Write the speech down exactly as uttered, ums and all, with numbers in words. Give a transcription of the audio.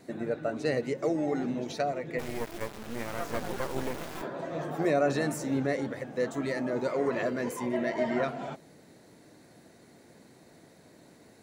مدينة طنجة هذه أول مشاركة لي في المهرجان هذا في مهرجان سينمائي بحد ذاته، لأنه هذا أول عمل سينمائي لي.